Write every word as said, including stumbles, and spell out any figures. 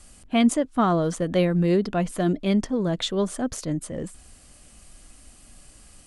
Hence it follows that they are moved by some intellectual substances.